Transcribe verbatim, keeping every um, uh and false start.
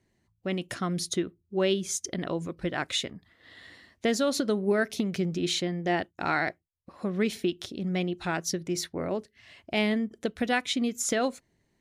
when it comes to waste and overproduction. There's also the working conditions that are horrific in many parts of this world, and the production itself